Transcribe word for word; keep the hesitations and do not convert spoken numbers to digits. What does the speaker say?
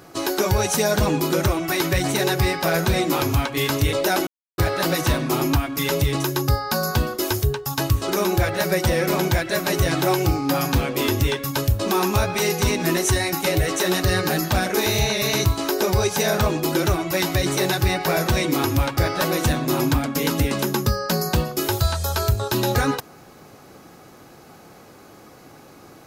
Go watch your room, go on, baby, and a paper ring, Mama beat it up. Got a better, Mama beat it. Room got a better, room got a better, room, Mama beat it. Mama beat it, and a shank and a chanadam and parade. Go watch your room, go on, baby, and a paper ring, Mama got a better, Mama beat it.